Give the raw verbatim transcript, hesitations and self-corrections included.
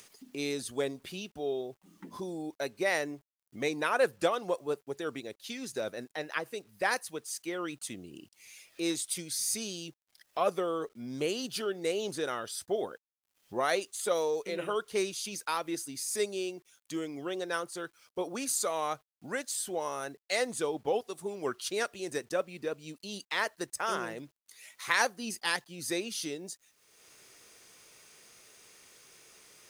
is when people who, again, may not have done what, what, what they're being accused of. And, and I think that's what's scary to me, is to see other major names in our sport, right? So in mm-hmm. her case, she's obviously singing, doing ring announcer, but we saw Rich Swann, Enzo, both of whom were champions at W W E at the time, mm-hmm. have these accusations